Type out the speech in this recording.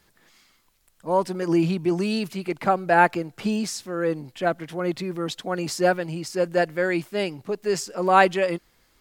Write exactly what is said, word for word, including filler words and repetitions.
Ultimately, he believed he could come back in peace, for in chapter twenty-two, verse twenty-seven, he said that very thing. Put this Elijah in